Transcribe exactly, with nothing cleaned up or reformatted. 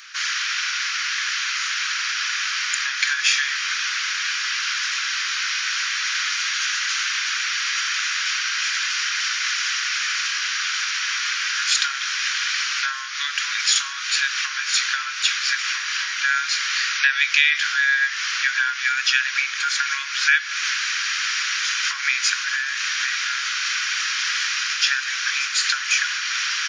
Navigate where you have your Jelly Bean custom ROM zip. For me it's over here. There you go. Jelly Bean statue.